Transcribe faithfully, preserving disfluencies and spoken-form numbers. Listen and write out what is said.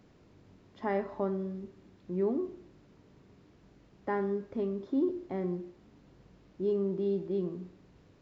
Chai Hon Yoong Tan Teng Kee and Ying D Ding